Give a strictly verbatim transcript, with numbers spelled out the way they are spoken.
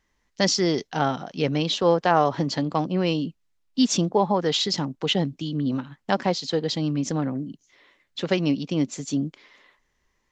但是呃也没说到很成功，因为疫情过后的市场不是很低迷嘛，要开始做一个生意没这么容易，除非你有一定的资金。